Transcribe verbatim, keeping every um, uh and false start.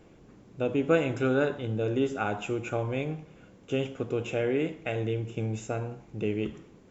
the people included in the list are Chew Chor Meng James Puthucheary and Lim Kim San David